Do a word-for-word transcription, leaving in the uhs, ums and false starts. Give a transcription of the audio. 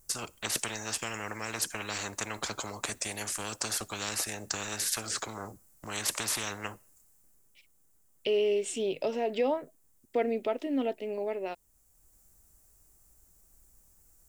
So, experiencias paranormales, pero la gente nunca como que tiene fotos o cosas así, entonces esto es como muy especial, ¿no? Eh, sí, o sea, yo por mi parte no la tengo guardada.